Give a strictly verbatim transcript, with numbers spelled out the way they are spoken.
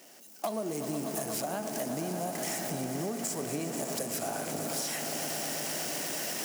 Allerlei dingen ervaart en meemaakt die je nooit voorheen hebt ervaren.